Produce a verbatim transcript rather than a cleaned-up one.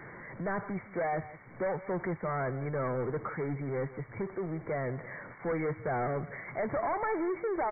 not be stressed. Don't focus on, you know, the craziness. Just take the weekend for yourselves. And to all my Haitians out